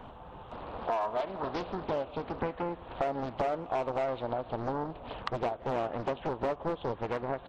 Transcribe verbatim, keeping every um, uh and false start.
Alrighty, well this is the circuit breaker finally done. All the wires are nice and moved. We got uh, industrial Velcro, so if it ever has